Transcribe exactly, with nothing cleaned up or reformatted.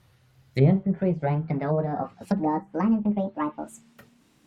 The infantry is ranked in the order of foot guards, line infantry, rifles.